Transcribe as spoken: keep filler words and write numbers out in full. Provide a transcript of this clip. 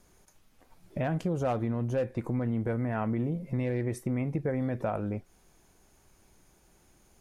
È anche usato in oggetti come gli impermeabili e nei rivestimenti per i metalli.